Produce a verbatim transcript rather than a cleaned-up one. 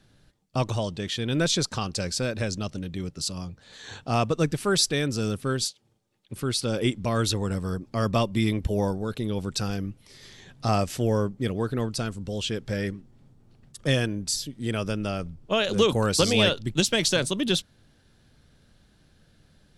alcohol addiction. And that's just context. That has nothing to do with the song. Uh, but like the first stanza, the first, first uh, eight bars or whatever are about being poor, working overtime uh, for, you know, working overtime for bullshit pay. And, you know, then the, well, the Luke, chorus let me, like, uh, this makes sense. Let me just